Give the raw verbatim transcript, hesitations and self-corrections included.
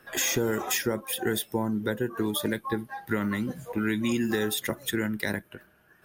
Shrubs respond better to selective pruning to reveal their structure and character.